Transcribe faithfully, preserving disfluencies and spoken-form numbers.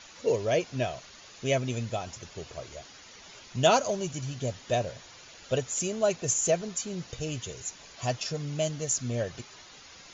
Cool, right? No, we haven't even gotten to the cool part yet. Not only did he get better, but it seemed like the seventeen pages had tremendous merit.